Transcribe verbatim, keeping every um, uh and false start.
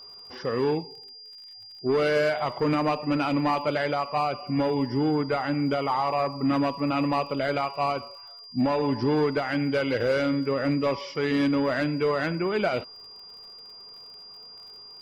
الشعوب، وأكو نمط من أنماط العلاقات موجودة عند العرب، نمط من أنماط العلاقات موجودة عند الهند وعند الصين وعند وعند إلى آخره.